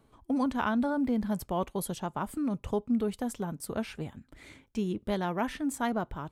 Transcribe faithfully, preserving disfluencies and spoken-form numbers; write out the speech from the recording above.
um unter anderem den Transport russischer Waffen und Truppen durch das Land zu erschweren. Die Belarusian Cyber Partner